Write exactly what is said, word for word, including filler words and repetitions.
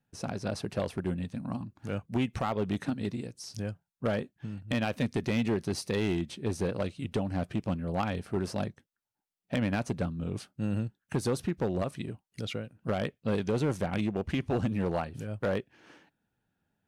criticize us or tell us we're doing anything wrong. Yeah. We'd probably become idiots. Yeah. Right. Mm-hmm. And I think the danger at this stage is that like you don't have people in your life who are just like, hey man, that's a dumb move. Because mm-hmm. those people love you. That's right. Right. Like, those are valuable people in your life. Yeah. Right.